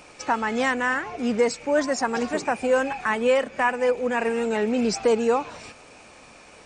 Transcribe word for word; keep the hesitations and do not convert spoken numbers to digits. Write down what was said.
Esta mañana y después de esa manifestación, ayer tarde una reunión en el Ministerio